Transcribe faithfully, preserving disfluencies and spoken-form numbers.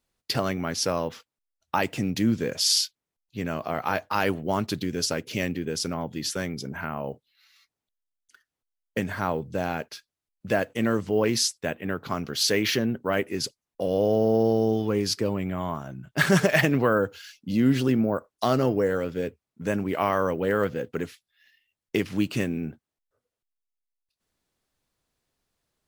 telling myself, I can do this, you know, or I, I want to do this, I can do this, and all of these things, and how, and how that, that inner voice, that inner conversation, right, is always going on. And we're usually more unaware of it than we are aware of it. But if, if we can